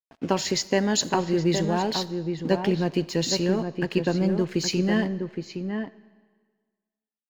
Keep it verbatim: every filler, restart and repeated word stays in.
dels sistemes audiovisuals de climatització, equipament d'oficina